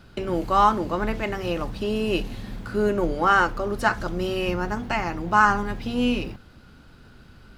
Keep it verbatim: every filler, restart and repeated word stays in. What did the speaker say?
หนูก็หนูก็ไม่ได้เป็นนางเอกหรอกพี่คือหนูอ่ะก็รู้จักกับเมย์มาตั้งแต่อนุบาลแล้วนะพี่